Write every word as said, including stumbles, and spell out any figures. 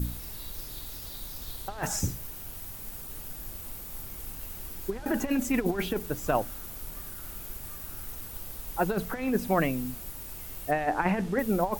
Us. We have a tendency to worship the self. As I was praying this morning, uh, I had written all